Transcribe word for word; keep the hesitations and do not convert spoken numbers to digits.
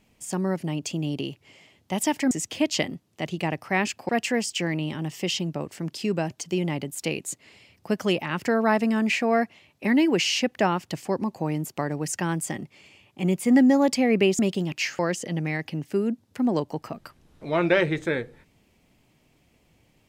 Summer of nineteen eighty. That's after his kitchen that he got a crash course treacherous journey on a fishing boat from Cuba to the United States. Quickly after arriving on shore, Ernay was shipped off to Fort McCoy in Sparta, Wisconsin. And it's in the military base making a course in American food from a local cook. One day he said,